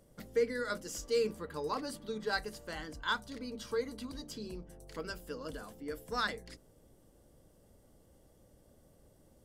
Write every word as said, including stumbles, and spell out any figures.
A figure of disdain for Columbus Blue Jackets fans after being traded to the team from the Philadelphia Flyers.